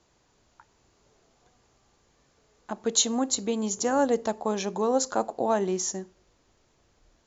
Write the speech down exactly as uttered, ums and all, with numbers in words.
а почему тебе не сделали такой же голос как у алисы